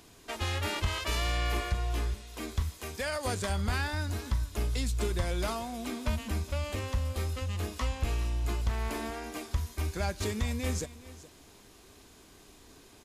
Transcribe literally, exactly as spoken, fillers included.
There was a man, he stood alone, clutching in his